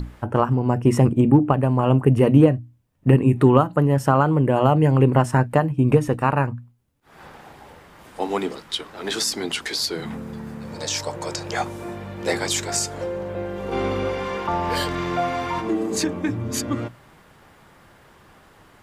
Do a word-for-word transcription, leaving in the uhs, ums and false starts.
telah memaki sang ibu pada malam kejadian. Dan itulah penyesalan mendalam yang Lim rasakan hingga sekarang. 어머니 맞죠? 아니셨으면 좋겠어요. 내가 죽었거든요. 내가 죽였어요.